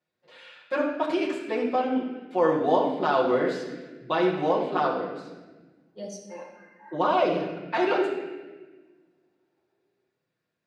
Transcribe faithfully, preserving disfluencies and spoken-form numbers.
Pero paki-explain parang for wallflowers, buy wallflowers. Yes po. Why? I don't